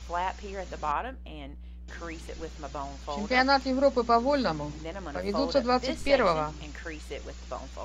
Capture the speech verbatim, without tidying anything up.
flap here at the bottom and crease it with my bone folder. Чемпионат Европы по вольному поведутся двадцать первого.